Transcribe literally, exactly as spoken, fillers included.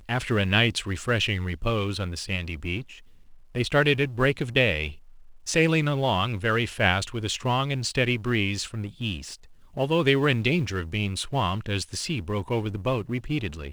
After a night's refreshing repose on the sandy beach, they started at break of day, sailing along very fast with a strong and steady breeze from the east, although they were in danger of being swamped as the sea broke over the boat repeatedly.